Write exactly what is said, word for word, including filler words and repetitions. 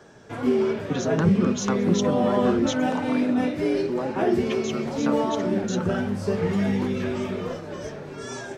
It is a member of Southeastern Libraries Incorporated, the library which has served Southeastern Minnesota.